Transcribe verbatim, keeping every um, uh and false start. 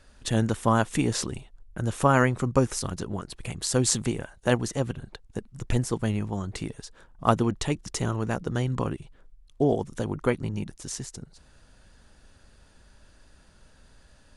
turned the fire fiercely, and the firing from both sides at once became so severe that it was evident that the Pennsylvania Volunteers either would take the town without the main body, or that they would greatly need its assistance.